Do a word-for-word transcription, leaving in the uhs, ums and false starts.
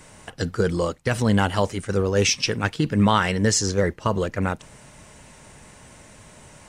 a good look. Definitely not healthy for the relationship. Now, keep in mind, and this is very public, I'm not